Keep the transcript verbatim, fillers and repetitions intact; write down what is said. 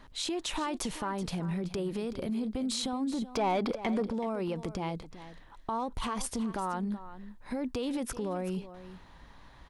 She had tried to find him, her David, and had been shown the dead and the glory of the dead, all past and gone, her David's glory.